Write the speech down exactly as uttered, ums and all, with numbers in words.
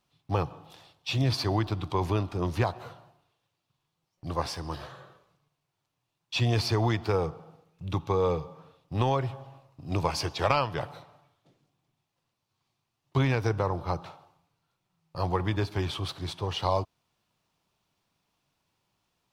Mă, cine se uită după vânt în veac, nu va semăna. Cine se uită după nori, nu va secera în veac. Pâinea trebuie aruncată. Am vorbit despre Iisus Hristos și alt.